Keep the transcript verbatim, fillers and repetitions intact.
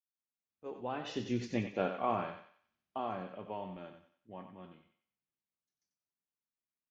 But why should you think that I, I of all men, want money?